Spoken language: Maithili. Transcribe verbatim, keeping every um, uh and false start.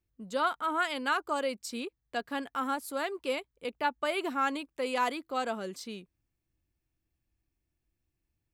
जँ अहाँ एना करैत छी तखन अहाँ स्वयंकेँ एकटा पैघ हानिक तैयारी कऽ रहल छी।